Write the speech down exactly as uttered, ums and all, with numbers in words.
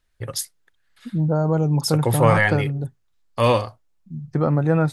هي اصلا ده بلد مختلف تماما ثقافة حتى يعني. ال- اه. بتبقى مليانة